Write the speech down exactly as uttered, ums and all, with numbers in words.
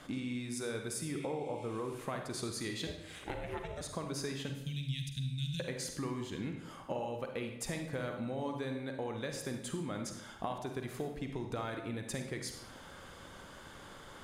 is uh, the C E O of the Road Freight Association. And we're having this conversation following yet another explosion of a tanker more than or less than two months after thirty-four people died in a tanker explosion.